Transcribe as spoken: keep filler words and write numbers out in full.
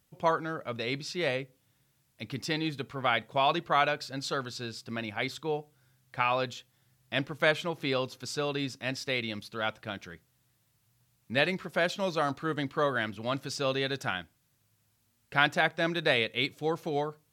partner of the A B C A and continues to provide quality products and services to many high school, college, and professional fields, facilities, and stadiums throughout the country. Netting professionals are improving programs one facility at a time. Contact them today at eight four four,